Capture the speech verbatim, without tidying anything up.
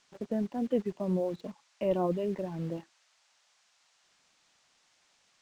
Il rappresentante più famoso, Erode il Grande.